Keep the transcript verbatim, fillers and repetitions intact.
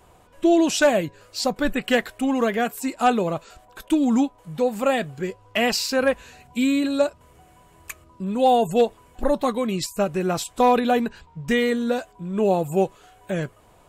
Cthulhu sei. Sapete che è Cthulhu, ragazzi? Allora, Cthulhu dovrebbe essere il nuovo protagonista della storyline del nuovo eh,